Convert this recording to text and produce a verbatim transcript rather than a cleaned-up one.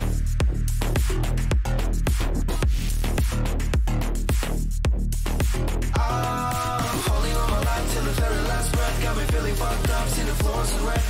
I'm holding on my life till the very last breath. Got me feeling fucked up, see the floors are red.